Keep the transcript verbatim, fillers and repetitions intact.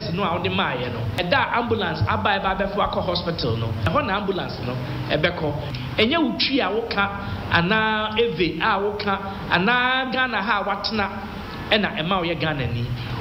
no out the maya no e da ambulance abai ba be for akọ hospital no e ho na ambulance no e be ko enye wutwi a woka ana eve a woka ana Ghana ha watena e na e ma wo ye Ghana ni